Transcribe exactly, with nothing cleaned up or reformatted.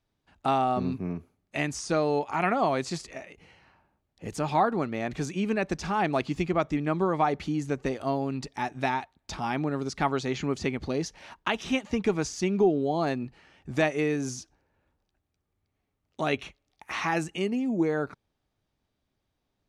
Um, mm-hmm. And so, I don't know. It's just, it's a hard one, man. Because even at the time, like you think about the number of I Ps that they owned at that time, whenever this conversation would have taken place, I can't think of a single one that is like, has anywhere